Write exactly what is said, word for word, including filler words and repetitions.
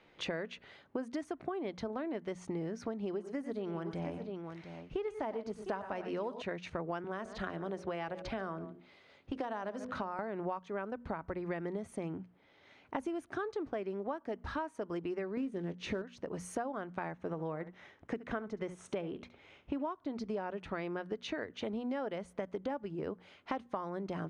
Church was disappointed to learn of this news when he was visiting one day. He decided to stop by the old church for one last time on his way out of town. He got out of his car and walked around the property reminiscing. As he was contemplating what could possibly be the reason a church that was so on fire for the Lord could come to this state, he walked into the auditorium of the church and he noticed that the W had fallen down